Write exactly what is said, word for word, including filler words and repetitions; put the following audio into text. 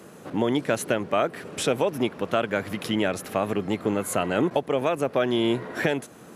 Monika Stępak, przewodnik po targach wikliniarstwa w Rudniku nad Sanem. Oprowadza pani chętnie